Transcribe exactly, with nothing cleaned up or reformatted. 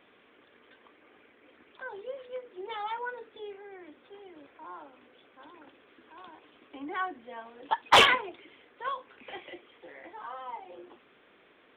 Oh, you, you, now I want to see hers too. Oh, hi, hi. I'm now jealous. Don't.